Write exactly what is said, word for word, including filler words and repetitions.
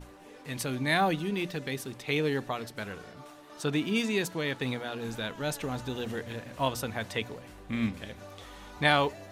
And so now you need to basically tailor your products better to them. So the easiest way of thinking about it is that restaurants deliver, all of a sudden have takeaway. Mm. Okay. Now,